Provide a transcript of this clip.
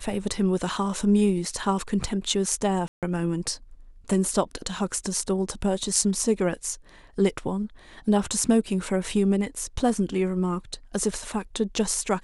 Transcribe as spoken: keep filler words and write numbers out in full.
favoured him with a half-amused, half-contemptuous stare for a moment, then stopped at a huckster's stall to purchase some cigarettes, lit one, and after smoking for a few minutes, pleasantly remarked, as if the fact had just struck